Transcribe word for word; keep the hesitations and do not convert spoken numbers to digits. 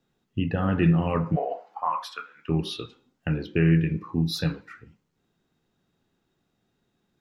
He died in Ardmore, Parkstone in Dorset and is buried in Poole Cemetery.